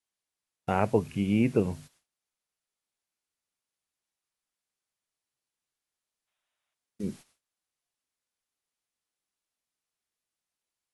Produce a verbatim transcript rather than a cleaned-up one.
Ah, poquito.